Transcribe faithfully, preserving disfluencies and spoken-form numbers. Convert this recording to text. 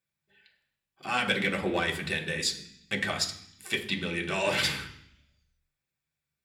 I better go to Hawaii for ten days and cost fifty million dollars.